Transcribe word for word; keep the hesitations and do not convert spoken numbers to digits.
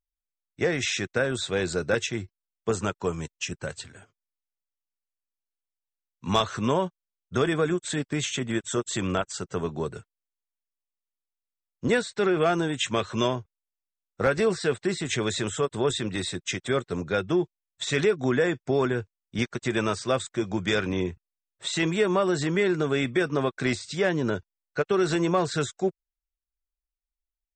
Я и считаю своей задачей познакомить читателя. Махно до революции тысяча девятьсот семнадцатого года. Нестор Иванович Махно родился в тысяча восемьсот восемьдесят четвёртом году в селе Гуляй-Поле Екатеринославской губернии, в семье малоземельного и бедного крестьянина, который занимался скуп